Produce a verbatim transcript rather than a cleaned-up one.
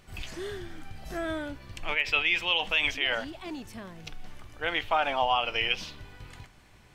Okay, so these little things here. Anytime. We're gonna be fighting a lot of these.